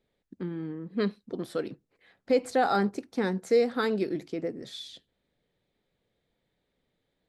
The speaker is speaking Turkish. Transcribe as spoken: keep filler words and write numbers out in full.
Hmm, hıh, bunu sorayım. Petra antik kenti hangi ülkededir?